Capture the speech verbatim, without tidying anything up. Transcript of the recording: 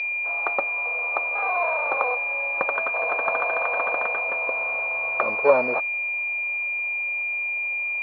I'm playing this